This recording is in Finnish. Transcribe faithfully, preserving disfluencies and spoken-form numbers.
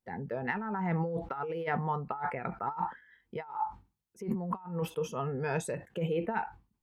käytäntöön. Älä lähde muuttaa liian montaa kertaa. Ja sitten mun kannustus on myös, että kehitä